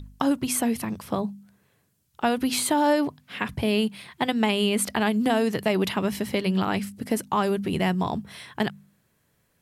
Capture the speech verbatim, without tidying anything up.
I would be so thankful. I would be so happy and amazed, and I know that they would have a fulfilling life because I would be their mom. And